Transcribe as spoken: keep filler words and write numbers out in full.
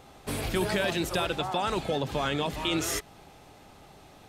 Phil Kurjan started the final qualifying off in